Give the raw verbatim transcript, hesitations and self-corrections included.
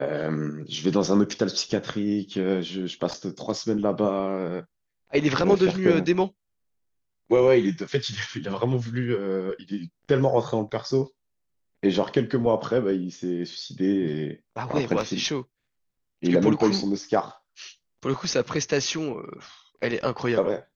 Euh, je vais dans un hôpital psychiatrique, euh, je, je passe trois semaines là-bas. euh, Ah, il est vraiment pour faire devenu euh, que. dément. Ouais, ouais, il est, en fait, il, il a vraiment voulu. euh, il est tellement rentré dans le perso. Et genre, quelques mois après, bah, il s'est suicidé et, Ah ouais, après le bah, c'est film. chaud. Et Parce il que a pour le même pas eu coup, son Oscar. pour le coup, sa prestation, euh, elle est Ah incroyable, hein. ouais.